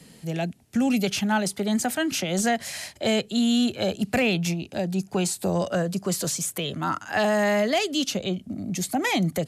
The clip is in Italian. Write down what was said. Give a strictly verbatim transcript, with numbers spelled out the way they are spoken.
della pluridecennale esperienza francese eh, i, eh, i pregi eh, di, questo, eh, di questo sistema. Eh, lei dice, e giustamente,